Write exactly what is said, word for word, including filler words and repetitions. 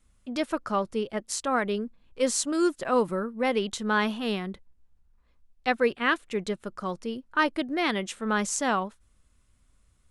difficulty at starting is smoothed over, ready to my hand. Every after difficulty I could manage for myself.